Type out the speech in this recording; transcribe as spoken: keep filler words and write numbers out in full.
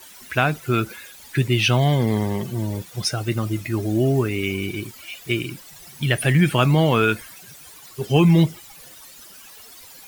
plaques que, que des gens ont, ont conservé dans des bureaux et, et il a fallu vraiment euh, remonter.